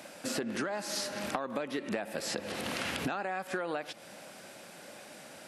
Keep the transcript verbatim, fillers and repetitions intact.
to address our budget deficit, not after election.